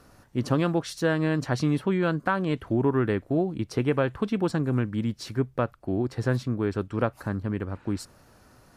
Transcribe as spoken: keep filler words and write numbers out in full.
이 정연복 시장은 자신이 소유한 땅에 도로를 내고 이 재개발 토지 보상금을 미리 지급받고 재산 신고에서 누락한 혐의를 받고 있습니다.